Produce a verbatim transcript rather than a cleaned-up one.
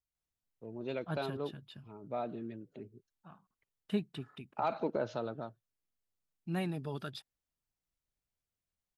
तो मुझे लगता है अच्छा हम लोग, अच्छा अच्छा। हाँ, बाद में मिलते हैं। हाँ, ठीक ठीक ठीक। आपको कैसा लगा? नहीं नहीं, बहुत अच्छा।